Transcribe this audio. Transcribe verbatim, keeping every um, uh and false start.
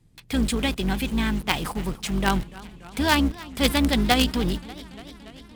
thường trú Đài Tiếng nói Việt Nam tại khu vực Trung Đông. Thưa anh, thời gian gần đây Thổ Nhĩ